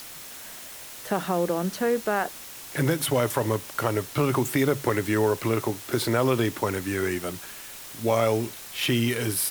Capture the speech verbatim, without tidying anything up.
to hold on to. But and that's why, from a kind of political theatre point of view or a political personality point of view even, while she is